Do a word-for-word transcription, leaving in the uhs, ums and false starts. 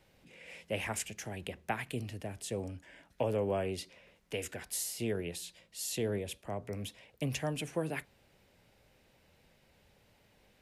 They have to try get back into that zone. Otherwise, they've got serious, serious problems in terms of where that